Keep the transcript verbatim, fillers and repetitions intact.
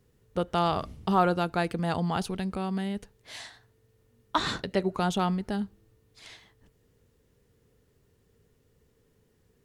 tota, haudataan kaiken meidän omaisuuden kaa meidät. Ah. Ettei kukaan saa mitään.